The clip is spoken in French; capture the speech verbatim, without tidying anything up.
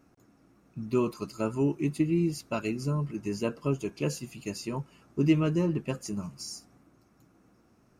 D'autres travaux utilisent par exemple des approches de classification ou des modèles de pertinence.